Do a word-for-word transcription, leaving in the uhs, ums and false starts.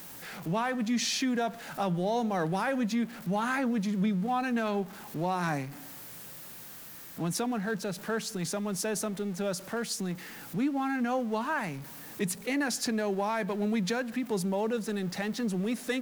Why would you shoot up a Walmart? Why would you, why would you, we want to know why. When someone hurts us personally, someone says something to us personally, we want to know why. It's in us to know why, but when we judge people's motives and intentions, when we think